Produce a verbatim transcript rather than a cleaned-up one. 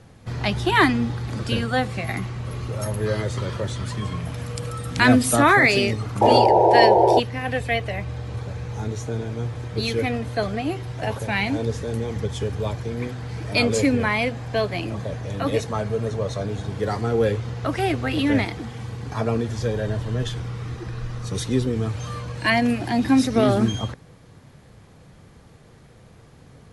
I can. Okay. Do you live here? I'll be answer that question. Excuse me. I'm yeah, sorry. The, the keypad is right there. I understand that, ma'am. You can film me. That's okay. fine. I understand, ma'am, but you're blocking me. Into my building. Okay, and okay. It's my building as well, so I need you to get out my way. Okay, what okay. unit? I don't need to tell you that information. So excuse me, ma'am. I'm uncomfortable. Excuse me. Okay.